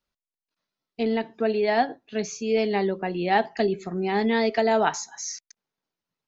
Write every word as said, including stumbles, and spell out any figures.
En la actualidad reside en la localidad californiana de Calabasas.